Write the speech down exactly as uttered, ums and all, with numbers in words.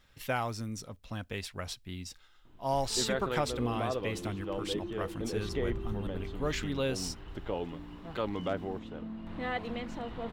thousands of plant-based recipes, all super customized based on your personal preferences with unlimited grocery lists. Te komen, kan ik me bij voorstellen. Ja, die mensen ook wel